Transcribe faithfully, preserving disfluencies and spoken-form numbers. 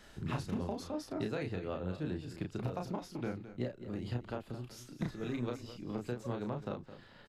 Hast du Hausraster? Ja, sag ich ja gerade, natürlich. Es gibt was machst du denn? Ja, aber ich habe gerade versucht zu überlegen, was ich das letzte Mal gemacht habe.